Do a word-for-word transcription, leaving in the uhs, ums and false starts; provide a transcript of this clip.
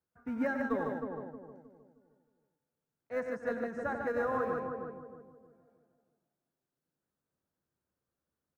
Ese es el mensaje de hoy.